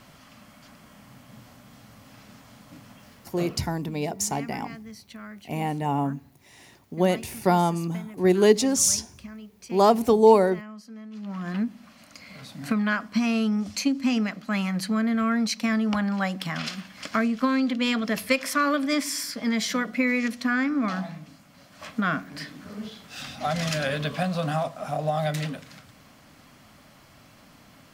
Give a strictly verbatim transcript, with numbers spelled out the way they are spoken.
It turned me upside down, and um, went from religious, love the Lord, from not paying two payment plans, one in Orange County, one in Lake County. Are you going to be able to fix all of this in a short period of time, or not? I mean, it depends on how, how long. I mean,